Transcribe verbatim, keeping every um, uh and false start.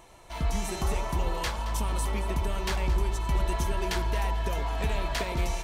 Use a dick blower, trying to speak the done language. What the drilly with that though? It ain't banging.